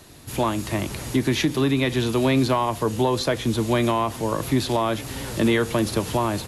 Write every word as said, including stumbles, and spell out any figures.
flying tank. You can shoot the leading edges of the wings off or blow sections of wing off or a fuselage, and the airplane still flies.